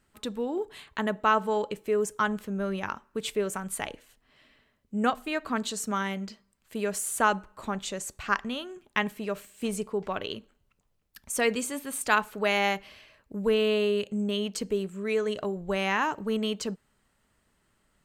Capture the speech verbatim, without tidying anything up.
comfortable, and above all, it feels unfamiliar, which feels unsafe. Not for your conscious mind, for your subconscious patterning, and for your physical body. So this is the stuff where we need to be really aware. We need to